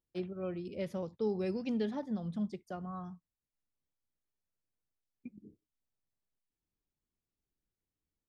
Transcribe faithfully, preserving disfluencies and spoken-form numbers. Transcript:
라이브러리에서 또 외국인들 사진 엄청 찍잖아.